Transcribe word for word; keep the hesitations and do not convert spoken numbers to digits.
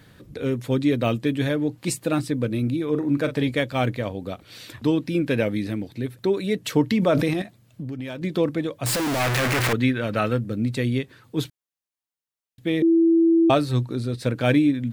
फौजी अदालतें जो है वो किस तरह से बनेंगी और उनका तरीक़ाकार क्या होगा। दो तीन तजावीज़ हैं मुख्तलिफ। तो ये छोटी बातें हैं, बुनियादी तौर पे जो असल बात है कि फौजी अदालत बननी चाहिए, उस पे सरकारी